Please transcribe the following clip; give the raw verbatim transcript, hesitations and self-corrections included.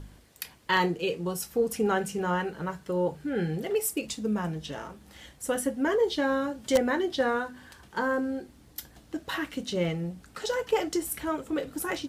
and it was fourteen ninety-nine, and I thought, hmm, let me speak to the manager. So I said, manager, dear manager, um, the packaging, could I get a discount from it? Because I actually